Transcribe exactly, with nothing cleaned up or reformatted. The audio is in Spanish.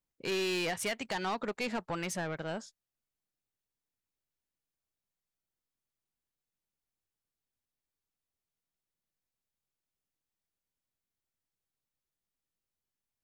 Eh, asiática, ¿no? Creo que japonesa, ¿verdad?